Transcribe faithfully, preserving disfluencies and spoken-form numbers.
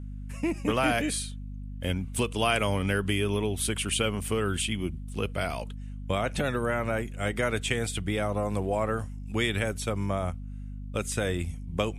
relax, and flip the light on, and there'd be a little six or seven footer. She would flip out. Well, I turned around. I, I got a chance to be out on the water. We had had some, uh, let's say, boat